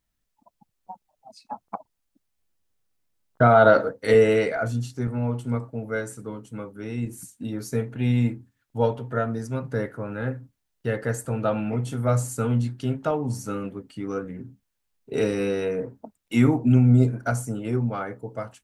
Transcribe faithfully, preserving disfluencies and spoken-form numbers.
Cara, é, a gente teve uma última conversa da última vez e eu sempre volto para a mesma tecla, né? Que é a questão da motivação de quem está usando aquilo ali. É, eu, no, mi- assim, eu, Michael,